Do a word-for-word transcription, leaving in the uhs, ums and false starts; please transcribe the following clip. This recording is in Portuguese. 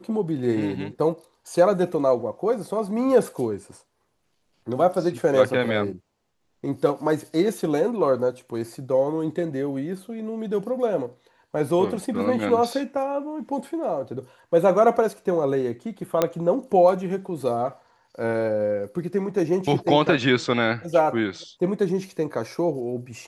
que mobiliei uhum. ele. Então, se ela detonar alguma coisa, são as minhas coisas. Não vai fazer diferença é pra ele. Então, mas esse landlord, né, tipo, esse dono entendeu isso e não me deu problema. Mas outros Pô, simplesmente não aceitavam e ponto final, entendeu? Mas agora parece que tem uma lei aqui que fala que não pode recusar, é, porque tem muita gente Por que conta tem... disso, né? Exato. Tipo isso. Tem muita gente que tem cachorro ou bichinho